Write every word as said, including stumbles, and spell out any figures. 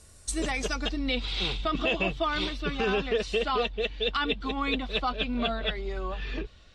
Today, sagot ni from farmers loyales. I'm going to fucking murder you.